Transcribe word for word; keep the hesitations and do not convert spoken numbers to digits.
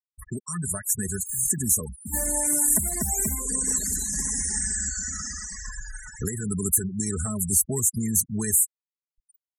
who aren't vaccinated to do so. Later in the bulletin, we'll have the sports news with